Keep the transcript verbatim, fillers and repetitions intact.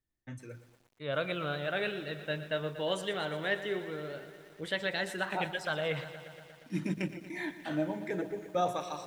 انت ده. يا راجل ما... يا راجل انت انت بتبوظ لي معلوماتي وب... وشكلك عايز تضحك الناس عليا. انا ممكن اكون بقى صح